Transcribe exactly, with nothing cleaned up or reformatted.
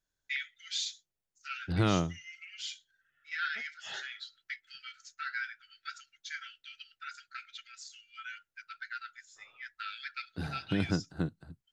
euros, sabe? Aham. Juros. E aí você, gente, não tem como eu te pagar, então vamos fazer um mutirão todo, vamos trazer um cabo de vassoura, tentar pegar na vizinha e tal. Aí tava rolando isso.